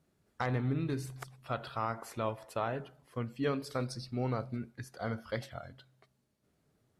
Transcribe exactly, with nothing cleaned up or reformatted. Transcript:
Eine Mindestvertragslaufzeit von vierundzwanzig Monaten ist eine Frechheit.